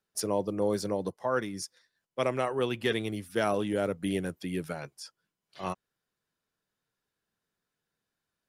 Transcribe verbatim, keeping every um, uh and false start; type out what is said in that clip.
and all the noise and all the parties, but I'm not really getting any value out of being at the event. Um,